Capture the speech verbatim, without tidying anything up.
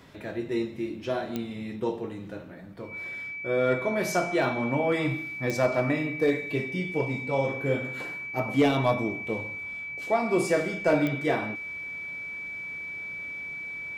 i denti già dopo l'intervento. Eh, come sappiamo noi esattamente che tipo di torque abbiamo avuto? Quando si avvita l'impianto,